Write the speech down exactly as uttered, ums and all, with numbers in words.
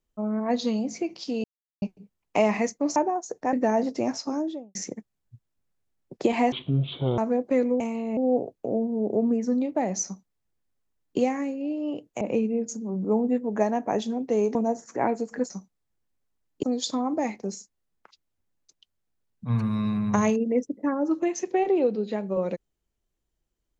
A agência que é a responsabilidade tem a sua agência, que é responsável pelo é, o, o, o Miss Universo. E aí é, eles vão divulgar na página dele, nas as inscrições. E estão abertas. Hum. Aí, nesse caso, foi esse período de agora.